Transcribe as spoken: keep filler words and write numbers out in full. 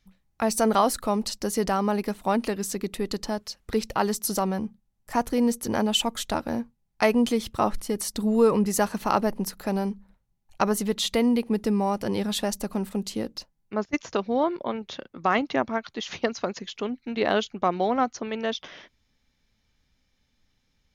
Als dann rauskommt, dass ihr damaliger Freund Larissa getötet hat, bricht alles zusammen. Katrin ist in einer Schockstarre. Eigentlich braucht sie jetzt Ruhe, um die Sache verarbeiten zu können. Aber sie wird ständig mit dem Mord an ihrer Schwester konfrontiert. Man sitzt daheim und weint ja praktisch vierundzwanzig Stunden, die ersten paar Monate zumindest.